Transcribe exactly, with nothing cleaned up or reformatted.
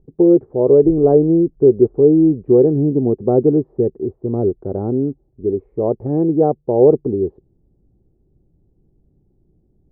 پٲٹھۍ فاروٲرڈنگ لاینہِ تہٕ دِفٲعی جورٮ۪ن ہٕنٛدۍ متبادلہٕ سیٹ استعمال کران ییٚلہِ شارٹ ہینڈ یا پاور پلے یَس